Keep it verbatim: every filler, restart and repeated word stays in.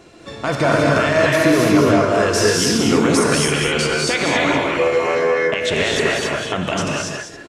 I've got a bad feeling about this. You and the rest of the universe. Take a moment. Actually, that's right. I'm busting.